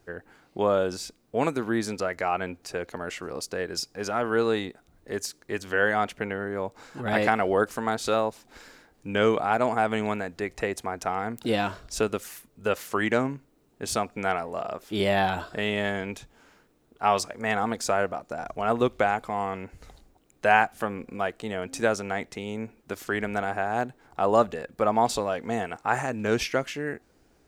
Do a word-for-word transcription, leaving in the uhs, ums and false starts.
was one of the reasons I got into commercial real estate is, is I really, it's, it's very entrepreneurial. Right. I kind of work for myself. No, I don't have anyone that dictates my time. Yeah. So the, the freedom is something that I love. Yeah. And I was like, man, I'm excited about that. When I look back on that from like, you know, in two thousand nineteen, the freedom that I had, I loved it. But I'm also like, man, I had no structure